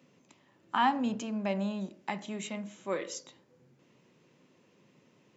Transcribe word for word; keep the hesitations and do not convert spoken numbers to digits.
I'm meeting Benny at Yushan first.